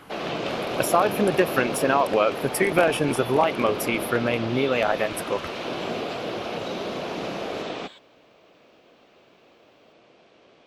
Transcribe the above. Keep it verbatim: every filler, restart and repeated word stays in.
Aside from the difference in artwork, the two versions of Leitmotif remain nearly identical.